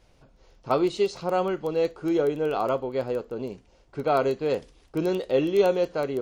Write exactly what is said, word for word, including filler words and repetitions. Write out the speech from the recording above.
다윗이 사람을 보내 그 여인을 알아보게 하였더니 그가 아뢰되 그는 엘리암의 딸이요